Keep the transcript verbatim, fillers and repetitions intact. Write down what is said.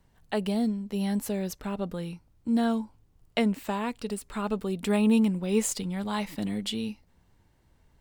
Again, the answer is probably no. In fact, it is probably draining and wasting your life energy.